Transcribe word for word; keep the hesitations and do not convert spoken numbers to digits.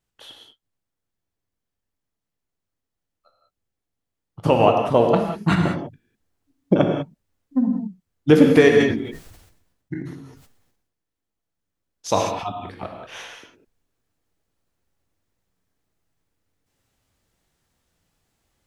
طبعا طبعا. ليفل تاني. صح، عندك حق.